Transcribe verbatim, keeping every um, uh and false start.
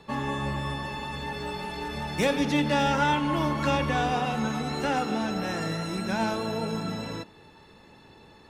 Yevijidahanu kada na utabana igao